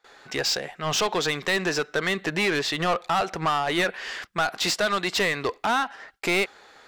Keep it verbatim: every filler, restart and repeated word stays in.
a sé. Non so cosa intende esattamente dire il signor Altmaier, ma ci stanno dicendo A che